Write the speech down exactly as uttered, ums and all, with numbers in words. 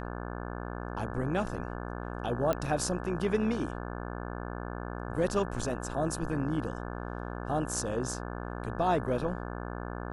I bring nothing. I want to have something given me. Gretel presents Hans with a needle. Hans says, "Goodbye, Gretel."